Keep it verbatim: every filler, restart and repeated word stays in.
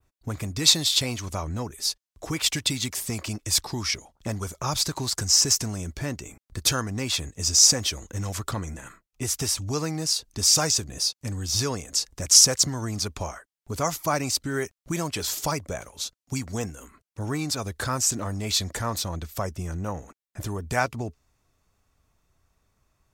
When conditions change without notice, quick strategic thinking is crucial, and with obstacles consistently impending, determination is essential in overcoming them. It's this willingness, decisiveness, and resilience that sets Marines apart. With our fighting spirit, we don't just fight battles, we win them. Marines are the constant our nation counts on to fight the unknown, and through adaptable